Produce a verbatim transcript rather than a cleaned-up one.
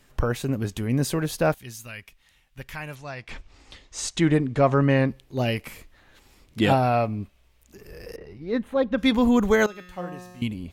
person that was doing this sort of stuff is like the kind of like student government, like, yeah. Um, it's like the people who would wear like a TARDIS beanie,